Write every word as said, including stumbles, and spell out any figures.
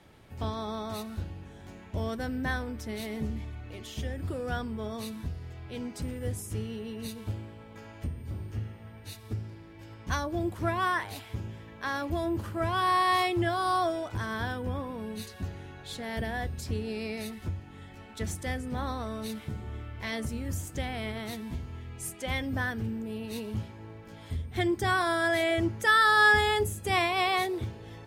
fall, or the mountain, it should crumble into the sea. I won't cry, I won't cry, no, I won't shed a tear, just as long as you stand, stand by me. And darling, darling, stand